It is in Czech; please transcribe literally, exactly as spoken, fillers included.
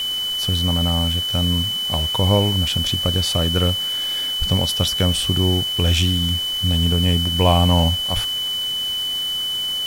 což znamená, že ten alkohol, v našem případě cider, v tom octařském sudu leží, není do něj bubláno a v